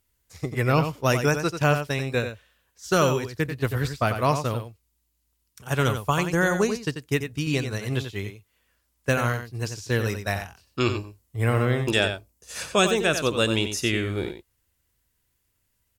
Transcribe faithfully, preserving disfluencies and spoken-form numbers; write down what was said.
you know, you know? Like, like that's, that's a tough thing to, so it's good to diversify, but also, I don't know, find, there are ways to get, be in the industry that aren't necessarily that. Mm-hmm. You know what I mean? Yeah. Well, I think that's what led me to